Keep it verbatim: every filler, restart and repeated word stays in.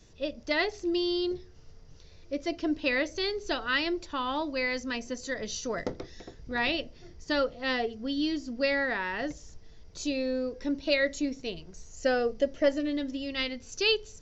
it does mean it's a comparison. So I am tall, whereas my sister is short, right? So uh, we use whereas to compare two things. So the President of the United States